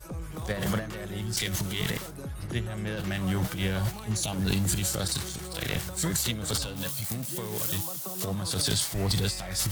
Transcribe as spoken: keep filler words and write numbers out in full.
hvad er det, hvordan det er, det skal fungere i dag. Det her med, at man jo bliver indsamlet inden for de første to tre dage. Følg timer for taget en Epic Prøve, og det bruger man så til at spore de der seksten